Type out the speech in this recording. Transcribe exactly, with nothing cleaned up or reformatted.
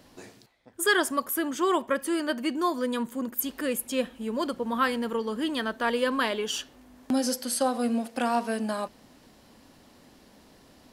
Зараз Максим Жоров працює над відновленням функцій кисті. Йому допомагає неврологиня Наталія Меліш. Ми застосовуємо вправи на